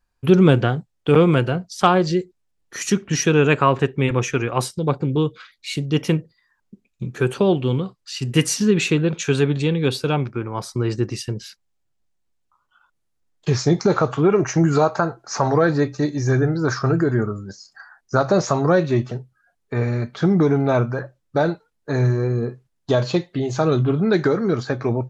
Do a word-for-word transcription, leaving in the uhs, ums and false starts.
Öldürmeden, dövmeden sadece küçük düşürerek alt etmeyi başarıyor. Aslında bakın bu şiddetin kötü olduğunu, şiddetsiz de bir şeylerin çözebileceğini gösteren bir bölüm aslında izlediyseniz. Kesinlikle katılıyorum çünkü zaten Samurai Jack'i izlediğimizde şunu görüyoruz biz. Zaten Samurai Jack'in e, tüm bölümlerde ben e, gerçek bir insan öldürdüğünü de görmüyoruz. Hep robot